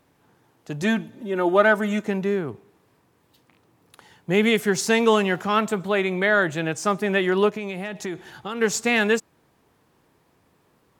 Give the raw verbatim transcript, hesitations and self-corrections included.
to do, you know, whatever you can do. Maybe if you're single and you're contemplating marriage and it's something that you're looking ahead to, understand this